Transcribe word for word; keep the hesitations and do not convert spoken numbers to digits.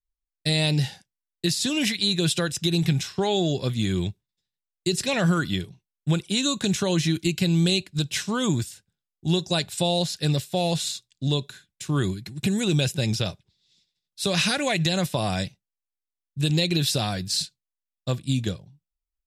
And as soon as your ego starts getting control of you, it's going to hurt you. When ego controls you, it can make the truth look like false and the false look true. It can really mess things up. So how to identify the negative sides of ego?